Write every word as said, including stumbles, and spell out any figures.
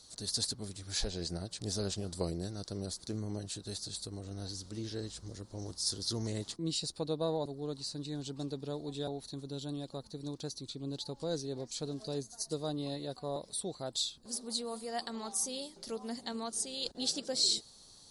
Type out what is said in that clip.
To jest coś, co powinniśmy szerzej znać, niezależnie od wojny, natomiast w tym momencie to jest coś, co może nas zbliżyć, może pomóc zrozumieć. Mi się spodobało, w ogóle nie sądziłem, że będę brał udział w tym wydarzeniu jako aktywny uczestnik, czyli będę czytał poezję, bo przyszedłem tutaj zdecydowanie jako słuchacz. Wzbudziło wiele emocji, trudnych emocji. Jeśli ktoś